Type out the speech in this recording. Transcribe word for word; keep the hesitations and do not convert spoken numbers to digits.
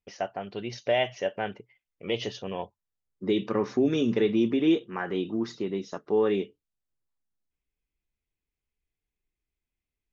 sa tanto di spezie, tanti... invece sono dei profumi incredibili, ma dei gusti e dei sapori